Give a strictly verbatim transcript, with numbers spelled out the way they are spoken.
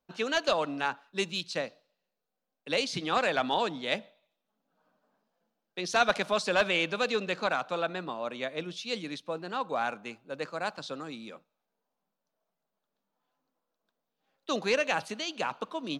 Che una donna le dice: lei signora è la moglie? Pensava che fosse la vedova di un decorato alla memoria e Lucia gli risponde: no, guardi, la decorata sono io. Dunque i ragazzi dei Gap cominciano